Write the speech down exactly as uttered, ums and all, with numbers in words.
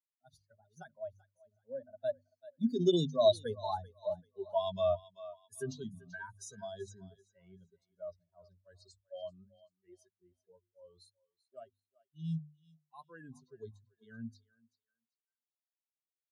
He's not going to worry about it, but you can literally draw a straight line from Obama essentially maximizing the pain of the two thousand housing crisis on basically foreclosed. Like, he operated in such a way to guarantee